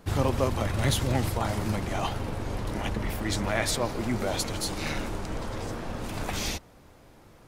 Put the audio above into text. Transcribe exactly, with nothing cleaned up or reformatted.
Cuddled up by a nice warm fire with my gal. I could be freezing my ass off with you bastards.